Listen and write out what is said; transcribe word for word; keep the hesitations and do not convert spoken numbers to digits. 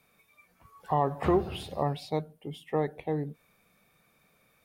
Our troops are set to strike heavy.